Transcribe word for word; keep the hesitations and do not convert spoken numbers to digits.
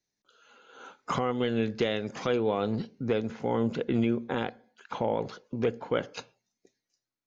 Carmen and Dan Klawon then formed a new act called The Quick.